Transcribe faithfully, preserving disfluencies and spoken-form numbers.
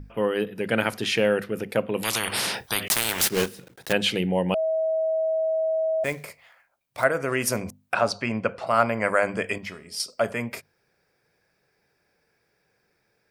or they're going to have to share it with a couple of other big teams with potentially more money. I think part of the reason has been the planning around the injuries. I think